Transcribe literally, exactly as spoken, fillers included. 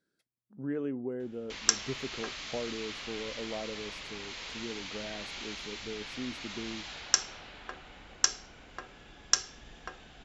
really where the, the difficult part is for a lot of us to, to really grasp is that there seems to be